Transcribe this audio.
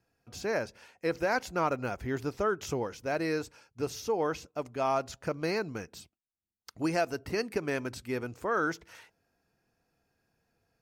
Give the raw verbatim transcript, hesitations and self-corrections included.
says. If that's not enough, here's the third source. That is the source of God's commandments. We have the Ten Commandments given first